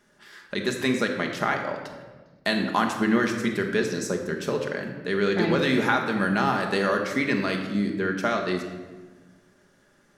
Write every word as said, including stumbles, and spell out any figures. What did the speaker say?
Like, this thing's like my child. And entrepreneurs treat their business like their children. They really do. Right. Whether you have them or not, they are treated like you, their child. They